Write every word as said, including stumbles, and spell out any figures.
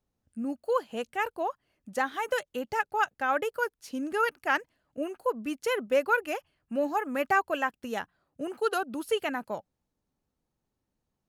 ᱱᱩᱠᱩ ᱦᱮᱠᱟᱨ ᱠᱚ ᱡᱟᱦᱟᱸᱭ ᱫᱚ ᱮᱴᱟᱜ ᱠᱚᱣᱟᱜ ᱠᱟᱹᱣᱰᱤ ᱠᱚ ᱪᱷᱤᱱᱜᱟᱹᱣᱮᱫ ᱠᱟᱱ ᱩᱱᱠᱩ ᱵᱤᱪᱟᱹᱨ ᱵᱮᱜᱚᱨ ᱜᱮ ᱢᱚᱦᱚᱨ ᱢᱮᱴᱟᱣ ᱠᱚ ᱞᱟᱹᱠᱛᱤᱭᱟ ᱾ ᱩᱱᱠᱩ ᱫᱚ ᱫᱩᱥᱤ ᱠᱟᱱᱟ ᱠᱚ ᱾